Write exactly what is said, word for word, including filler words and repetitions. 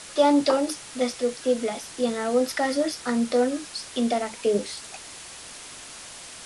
Té entorns destructibles i, en alguns casos, entorns interactius.